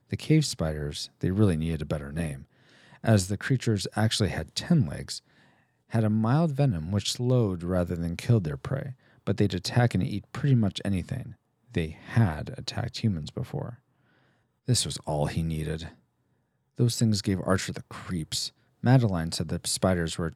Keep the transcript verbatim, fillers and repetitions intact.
The cave spiders, they really needed a better name, as the creatures actually had ten legs, had a mild venom which slowed rather than killed their prey, but they'd attack and eat pretty much anything. They had attacked humans before. This was all he needed. Those things gave Archer the creeps. Madeline said that spiders were